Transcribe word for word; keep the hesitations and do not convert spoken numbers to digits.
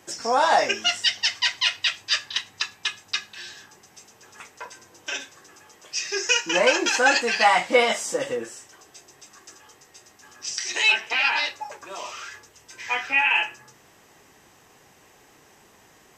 Christ. Name something that hisses. A cat. No. A cat.